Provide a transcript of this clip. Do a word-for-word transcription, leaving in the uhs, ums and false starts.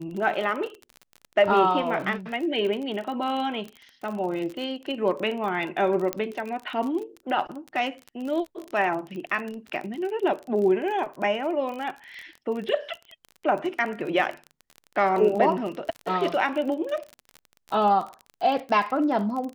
ngậy lắm ấy. Tại vì khi mà Ờ. ăn bánh mì, bánh mì nó có bơ này, xong rồi cái cái ruột bên ngoài, ờ, ruột bên trong nó thấm đậm cái nước vào thì ăn cảm thấy nó rất là bùi, nó rất là béo luôn á. Tôi rất, rất, rất là thích ăn kiểu vậy. Còn bình Ủa? thường tôi ít khi Ờ. tôi ăn với bún lắm. Ờ. Ê, bà có nhầm không?